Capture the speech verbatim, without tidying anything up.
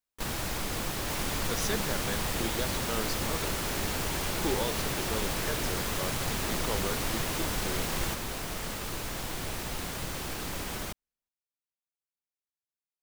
The same happened to Yasunari's mother, who also developed cancer but recovered with good treatment.